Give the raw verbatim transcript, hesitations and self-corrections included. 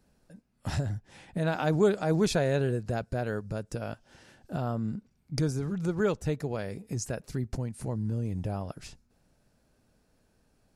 and I, I would I wish I edited that better, but uh, um, because the the real takeaway is that three point four million dollars.